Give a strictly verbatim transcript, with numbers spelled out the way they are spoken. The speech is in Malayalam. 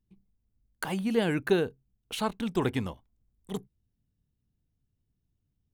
കൈയിലെ അഴുക്ക് ഷർട്ടിൽ തുടയ്ക്കുന്നോ? വൃ